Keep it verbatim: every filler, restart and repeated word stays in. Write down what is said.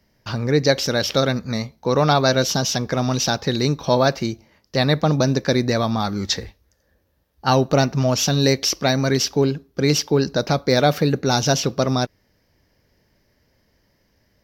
Hungry jacks રેસ્ટોરન્ટને corona વાયરસના સંક્રમણ સાથે લિંક હોવાથી તેને પણ બંધ કરી દેવામાં આવ્યું છે. આ ઉપરાંત motion lakhs primary school, pre school તથા પેરાફિલ્ડ પ્લાઝા સુપરમાર્કેટ